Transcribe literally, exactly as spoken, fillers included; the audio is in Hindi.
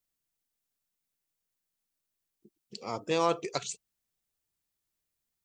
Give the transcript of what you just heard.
आते हैं और